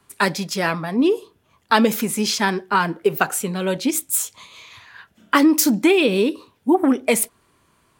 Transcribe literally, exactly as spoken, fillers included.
Adi Germany. I'm a physician and a vaccinologist. And today, we will explore